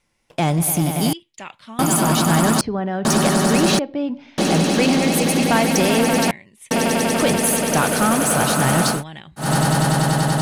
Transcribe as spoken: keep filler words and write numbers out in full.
N C E dot com slash nine oh two one oh to get free shipping and three hundred sixty-five day returns. Quince dot com slash nine oh two one oh.